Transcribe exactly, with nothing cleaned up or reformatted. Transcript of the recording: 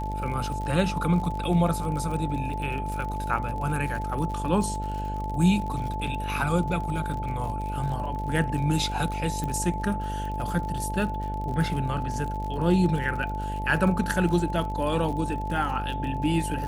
فما شفتهاش، وكمان كنت اول مره اسافر المسافه دي بال... فكنت تعبان وانا راجع اتعودت خلاص، وكنت الحلويات بقى كلها كانت بالنهار. يا نهار بجد مش هتحس بالسكه لو خدت ريستات وماشي بالنهار، بالذات قريب من الغردقه. يعني انت ممكن تخلي الجزء بتاع القاهره وجزء بتاع بلبيس والحته